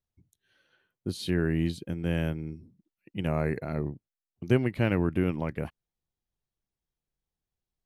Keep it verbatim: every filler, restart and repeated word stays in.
the series, and then, you know, I I then we kinda were doing like a